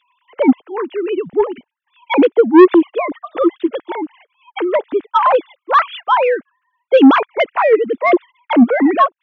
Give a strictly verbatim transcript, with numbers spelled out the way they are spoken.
Then Scorcher made a wood, and if the Wookiee stands close to the fence and lets his eyes flash fire, they might set fire to the fence and burn it up.